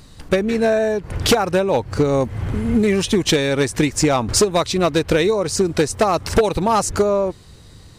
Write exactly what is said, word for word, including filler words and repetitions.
Pe mine chiar deloc, nici nu știu ce restricții am. Sunt vaccinat de trei ori, sunt testat, port mască.